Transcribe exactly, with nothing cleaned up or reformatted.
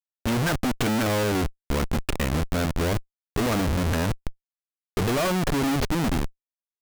Do you happen to know what became of that boy, the one in your hand? It belonged to an Ethiopian.